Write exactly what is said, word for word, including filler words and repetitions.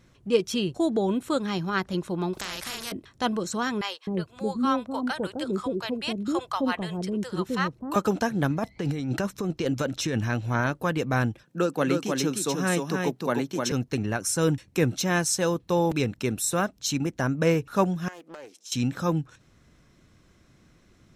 Địa chỉ khu bốn phường Hải Hòa, thành phố Móng Cái khai nhận toàn bộ số hàng này được mua gom của các đối tượng không quen biết, không có hóa đơn chứng từ hợp pháp. Qua công tác nắm bắt tình hình các phương tiện vận chuyển hàng hóa qua địa bàn, đội quản lý thị trường số hai thuộc Cục Quản lý Thị trường tỉnh Lạng Sơn kiểm tra xe ô tô biển kiểm soát chín tám B không hai bảy chín không